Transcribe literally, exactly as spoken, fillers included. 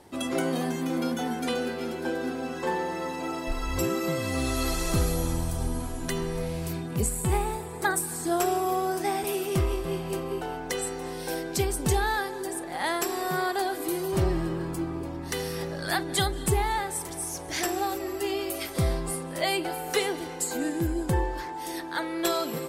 You set my soul at ease, chase darkness out of you, left your desperate spell on me. Say you feel it too, I know you